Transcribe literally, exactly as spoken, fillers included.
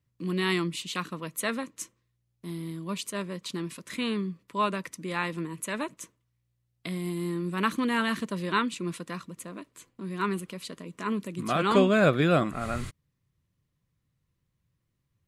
מונה היום שישה חברי צוות, ראש צוות, שני מפתחים, פרודקט, בי איי ומעצבת. ואנחנו נארח את אבירם, שהוא מפתח בצוות. אבירם, איזה כיף שאתה איתנו, תגיד שלום. מה קורה, אבירם? אהלן.